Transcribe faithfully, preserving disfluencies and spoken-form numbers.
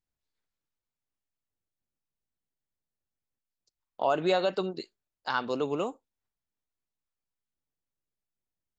और भी अगर तुम, हाँ बोलो बोलो।